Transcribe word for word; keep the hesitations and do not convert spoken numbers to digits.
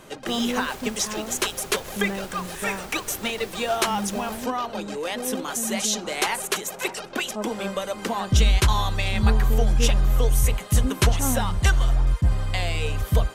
B-hop, give me street escapes, go figure, go figure. Clicks native yards, where I'm from. When you enter my session, the ass gets thicker. Bass booming, but a punch and arm, man. Microphone check, flow, sick to the voice out. Emma, ayy, fuck.